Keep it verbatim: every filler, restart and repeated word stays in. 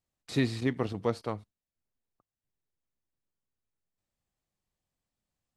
Sí, sí, sí, por supuesto.